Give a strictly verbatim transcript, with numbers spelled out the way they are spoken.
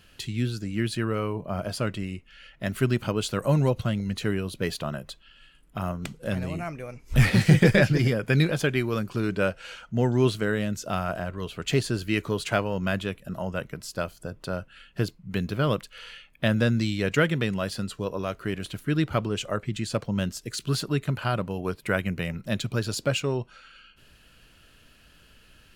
to use the Year Zero uh, S R D and freely publish their own role-playing materials based on it. Um, and I know the, what I'm doing. the, uh, the new S R D will include uh, more rules variants, uh, add rules for chases, vehicles, travel, magic, and all that good stuff that uh, has been developed. And then the uh, Dragonbane license will allow creators to freely publish R P G supplements explicitly compatible with Dragonbane and to place a special